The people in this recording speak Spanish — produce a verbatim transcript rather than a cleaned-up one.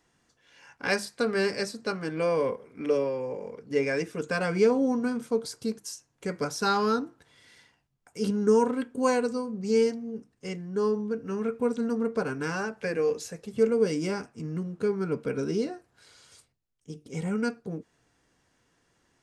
Ah, eso también, eso también lo, lo llegué a disfrutar. Había uno en Fox Kids que pasaban y no recuerdo bien el nombre, no recuerdo el nombre para nada, pero sé que yo lo veía y nunca me lo perdía. Y era una,